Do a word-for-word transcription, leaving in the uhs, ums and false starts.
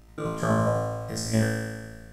terminal is in.